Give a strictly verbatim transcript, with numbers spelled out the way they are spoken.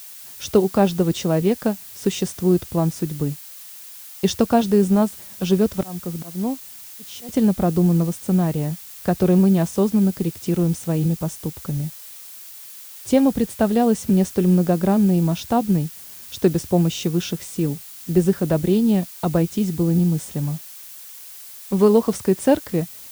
что у каждого человека существует план судьбы, и что каждый из нас живет в рамках давно и тщательно продуманного сценария, который мы неосознанно корректируем своими поступками. Тема представлялась мне столь многогранной и масштабной, что без помощи высших сил, без их одобрения обойтись было немыслимо. В Илоховской церкви